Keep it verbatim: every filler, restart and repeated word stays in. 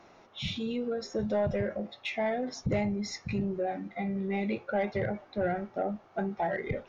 She was the daughter of Charles Dennis Kingdon and Mary Carter of Toronto, Ontario.